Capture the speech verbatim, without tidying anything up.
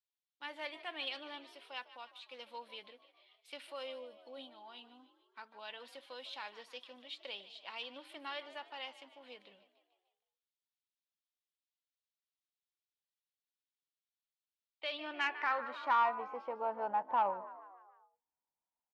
Mas ali também, eu não lembro se foi a Pops que levou o vidro, se foi o, o Nhonho agora, ou se foi o Chaves. Eu sei que um dos três. Aí no final eles aparecem com o vidro. Tem o Natal do Chaves. Você chegou a ver o Natal?